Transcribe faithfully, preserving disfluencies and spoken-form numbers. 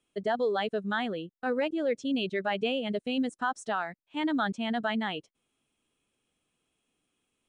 The Double Life of Miley, a regular teenager by day and a famous pop star, Hannah Montana by night.